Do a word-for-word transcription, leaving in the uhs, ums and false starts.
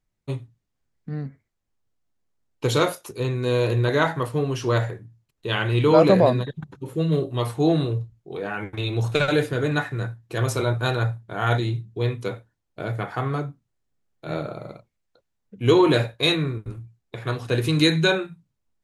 مم. اكتشفت ان النجاح مفهومه مش واحد. يعني لا له، لان طبعا. النجاح مفهومه مفهومه يعني مختلف ما بيننا احنا، كمثلا انا علي وانت آه، كمحمد. مم. آه، لولا ان احنا مختلفين جدا،